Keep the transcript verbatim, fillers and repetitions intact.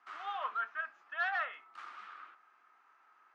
Wolf, I said stay!